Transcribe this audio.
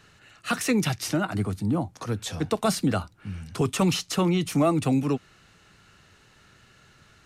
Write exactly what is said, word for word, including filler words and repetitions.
학생 자치는 아니거든요. 그렇죠. 똑같습니다. 음. 도청 시청이 중앙정부로